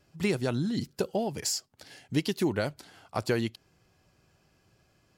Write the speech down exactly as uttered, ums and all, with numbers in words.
blev jag lite avis. Vilket gjorde att jag gick